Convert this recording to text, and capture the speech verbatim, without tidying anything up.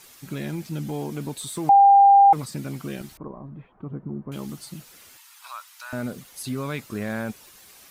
klient, nebo, nebo co jsou vlastně ten klient pro vás, když to řeknu úplně obecně? Ten cílový klient